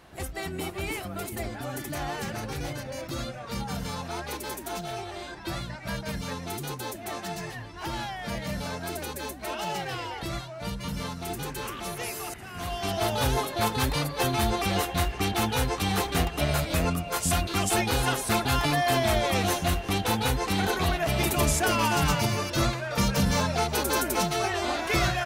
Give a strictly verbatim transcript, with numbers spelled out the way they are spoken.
Este es mi vida, no tengo hablar. Son los sensacionales. Rubén Espinosa.